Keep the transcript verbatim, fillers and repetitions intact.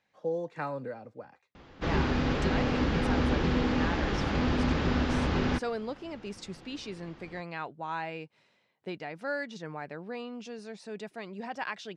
whole calendar out of whack. Yeah, and I think it sounds like it really matters for these trees. So in looking at these two species and figuring out why they diverged and why their ranges are so different, you had to actually